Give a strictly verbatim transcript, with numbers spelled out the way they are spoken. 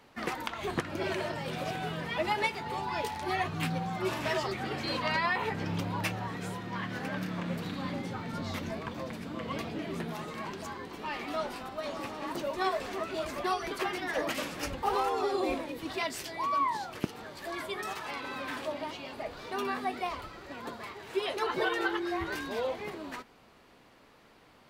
I'm gonna make it totally. Specialty cheater. No, wait. No, no, return her. Oh! If you catch three of them, can you see them? No, not like that. No, put them on the ground.